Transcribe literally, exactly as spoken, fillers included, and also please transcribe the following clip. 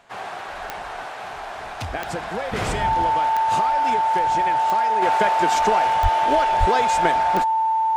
That's a great example of a highly efficient and highly effective strike. What placement!